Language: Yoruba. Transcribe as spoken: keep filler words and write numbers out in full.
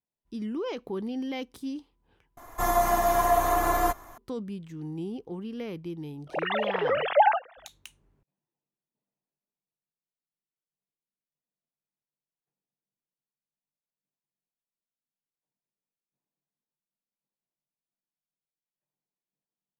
Ìlú Èkó ní Lẹ́kí tóbi jù ní orílẹ̀-èdè Nàìjíríà.